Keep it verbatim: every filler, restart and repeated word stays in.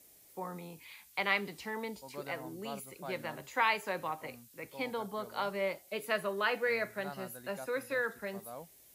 for me, and I'm determined to at least give them a try. So I bought the, the Kindle book of it. It says A Library Apprentice, The Sorcerer Prince